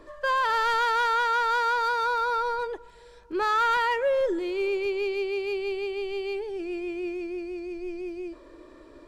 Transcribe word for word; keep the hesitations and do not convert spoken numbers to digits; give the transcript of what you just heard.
found my relief.